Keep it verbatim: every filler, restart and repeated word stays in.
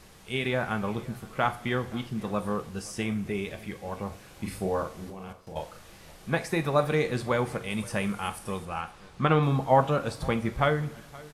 area and are looking for craft beer, we can deliver the same day if you order before one o'clock. Next day delivery is well for any time after that. Minimum order is twenty pounds.